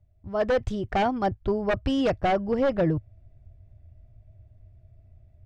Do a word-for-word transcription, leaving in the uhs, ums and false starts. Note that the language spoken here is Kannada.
ವದಥೀಕ ಮತ್ತು ವಪೀಯಕ ಗುಹೆಗಳು.